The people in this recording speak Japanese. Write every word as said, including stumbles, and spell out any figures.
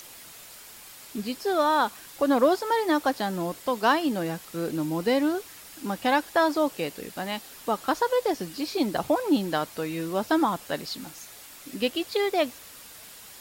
実はこのローズマリーの赤ちゃんの夫ガイの役のモデル、まあ、キャラクター造形というかねはカサベテス自身だ本人だという噂もあったりします。劇中で